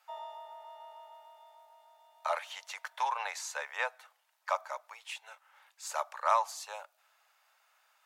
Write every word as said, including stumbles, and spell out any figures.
Архитектурный совет, как обычно, собрался